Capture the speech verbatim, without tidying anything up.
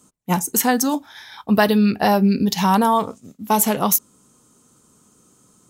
ja, es ist halt so. Und bei dem ähm, mit Hanau war es halt auch